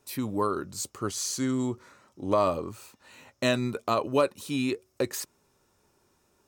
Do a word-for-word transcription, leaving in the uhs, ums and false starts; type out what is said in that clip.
two words, pursue love. And uh, what he explains